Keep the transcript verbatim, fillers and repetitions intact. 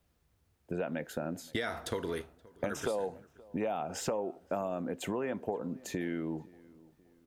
Does that make sense? Yeah, totally. one hundred percent. And so, yeah, so um, it's really important to